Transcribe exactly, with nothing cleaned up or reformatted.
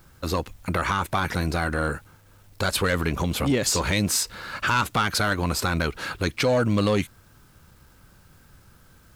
up, and their half back lines are their. That's where everything comes from. Yes. So hence, half backs are going to stand out. Like Jordan Malloy